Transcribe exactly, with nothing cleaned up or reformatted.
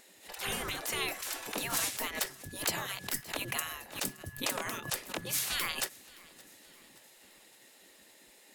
You open, you tight, you go, you rock, you stay.